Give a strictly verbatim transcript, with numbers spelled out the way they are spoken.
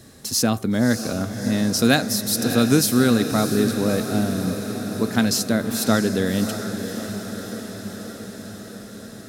to South America, and so that's so this really probably is what um, what kind of start started their interest.